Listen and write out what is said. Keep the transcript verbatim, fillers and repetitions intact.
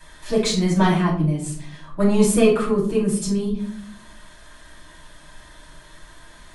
Affliction is my happiness. When you say cruel things to me,